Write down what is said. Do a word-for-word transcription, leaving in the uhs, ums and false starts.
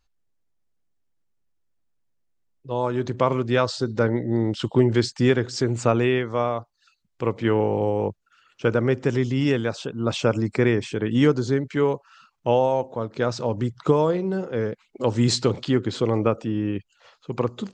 No, io ti parlo di asset da- mm, su cui investire senza leva, proprio, cioè da metterli lì e lasci- lasciarli crescere. Io, ad esempio, ho qualche asset, ho Bitcoin, e ho visto anch'io che sono andati soprattutto